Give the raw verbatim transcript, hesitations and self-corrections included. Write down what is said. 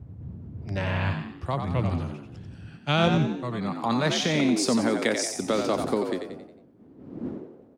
Nah, probably, probably not. not. Um, probably not. Unless Shane somehow gets the belt off Kofi.